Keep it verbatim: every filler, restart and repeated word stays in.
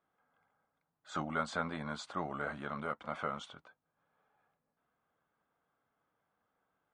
Solen sände in en stråle genom det öppna fönstret.